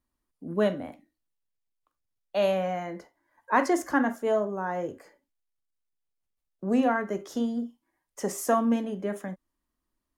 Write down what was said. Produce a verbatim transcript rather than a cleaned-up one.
women. And I just kind of feel like we are the key to so many different